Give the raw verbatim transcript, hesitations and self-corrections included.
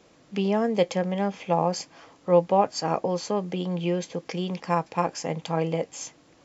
beyond the terminal floors robots are also being used to clean car parks and toilets